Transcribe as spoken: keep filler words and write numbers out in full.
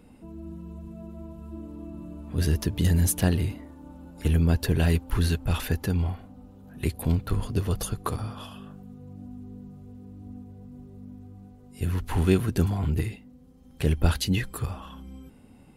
Vous êtes bien installé et le matelas épouse parfaitement les contours de votre corps. Et vous pouvez vous demander quelle partie du corps